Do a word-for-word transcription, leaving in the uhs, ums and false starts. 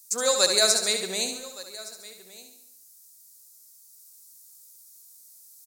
Israel that he hasn't made to me?